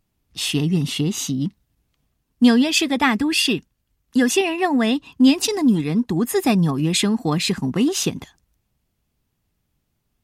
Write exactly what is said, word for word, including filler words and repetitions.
学院学习。纽约是个大都市，有些人认为年轻的女人独自在纽约生活是很危险的。